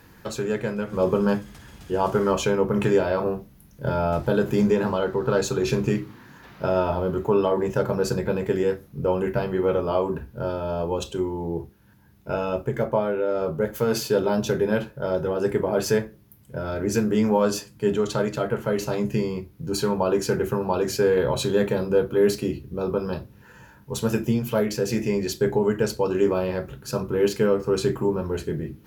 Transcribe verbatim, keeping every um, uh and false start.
Australia के अंदर Melbourne में। यहाँ पे मैं ऑस्ट्रेलियन ओपन के लिए आया हूँ। पहले तीन दिन हमारा टोटल आइसोलेशन थी, uh, हमें बिल्कुल अलाउड नहीं था कमरे से निकलने के लिए। The only time we were allowed was to pick up our breakfast या लंच और डिनर दरवाजे के बाहर से। रीज़न बीइंग वाज कि जो सारी चार्टर फ्लाइट्स आई थी दूसरे ममालिक से, डिफरेंट ममालिक से ऑस्ट्रेलिया के अंदर प्लेयर्स की मेलबर्न में, उसमें से तीन फ़्लाइट्स ऐसी थी जिस पे कोविड टेस्ट पॉजिटिव आए हैं, सम प्लेयर्स के और थोड़े से क्रू मेंबर्स के भी।